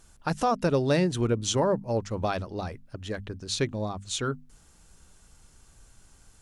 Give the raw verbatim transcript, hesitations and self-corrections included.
"I thought that a lens would absorb ultraviolet light," objected the signal officer.